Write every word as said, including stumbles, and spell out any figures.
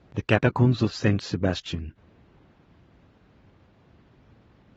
The Catacombs of Saint Sebastian.